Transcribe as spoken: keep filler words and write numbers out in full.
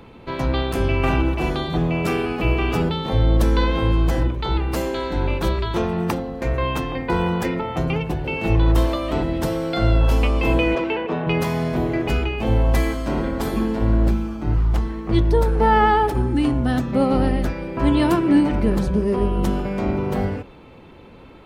Blue.